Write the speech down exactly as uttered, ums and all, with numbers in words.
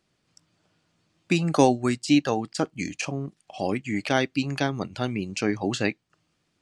邊個會知道鰂魚涌海裕街邊間雲吞麵最好食